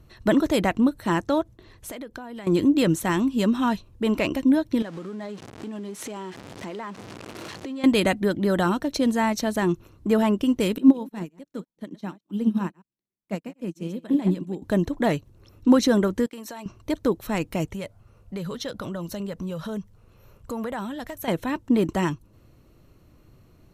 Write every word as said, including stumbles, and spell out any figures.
vẫn có thể đạt mức khá tốt, sẽ được coi là những điểm sáng hiếm hoi bên cạnh các nước như là Brunei, Indonesia, Thái Lan. Tuy nhiên, để đạt được điều đó, các chuyên gia cho rằng điều hành kinh tế vĩ mô phải tiếp tục thận trọng, linh hoạt. Cải cách thể chế vẫn là nhiệm vụ cần thúc đẩy. Môi trường đầu tư kinh doanh tiếp tục phải cải thiện để hỗ trợ cộng đồng doanh nghiệp nhiều hơn. Cùng với đó là các giải pháp nền tảng